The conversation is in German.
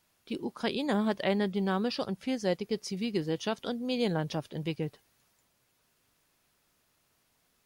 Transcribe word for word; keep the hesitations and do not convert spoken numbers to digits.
Die Ukraine hat eine dynamische und vielseitige Zivilgesellschaft und Medienlandschaft entwickelt.